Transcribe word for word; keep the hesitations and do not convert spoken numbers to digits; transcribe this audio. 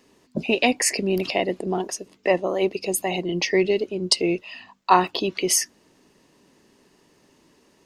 He excommunicated the monks of Beverley because they had intruded into archiepiscopal territory.